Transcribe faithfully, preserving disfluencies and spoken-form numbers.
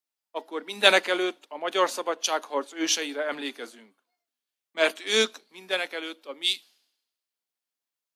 akkor mindenekelőtt a magyar szabadságharc őseire emlékezünk. Mert ők mindenekelőtt a mi